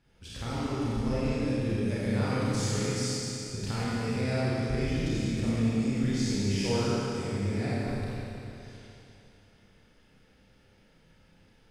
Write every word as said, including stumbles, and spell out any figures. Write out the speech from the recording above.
There's time to complain and due to economic constraints, the time they have with the patient is becoming increasingly shorter and inadequate.